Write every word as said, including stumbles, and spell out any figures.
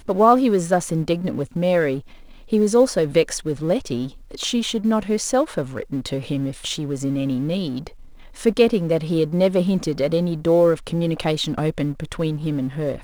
But while he was thus indignant with Mary, he was also vexed with Letty that she should not herself have written to him if she was in any need, forgetting that he had never hinted at any door of communication opened between him and her.